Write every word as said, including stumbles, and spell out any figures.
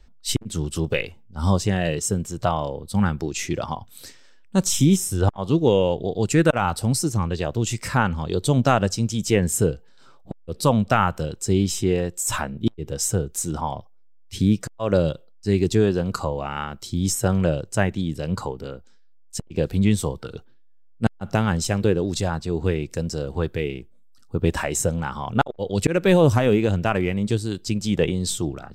新竹、竹北，然后现在甚至到中南部去了哈。那其实哈，如果我我觉得啦，从市场的角度去看哈，有重大的经济建设，有重大的这一些产业的设置哈，提高了这个就业人口啊，提升了在地人口的这个平均所得，那当然相对的物价就会跟着会被会被抬升啦哈。那我我觉得背后还有一个很大的原因就是经济的因素啦，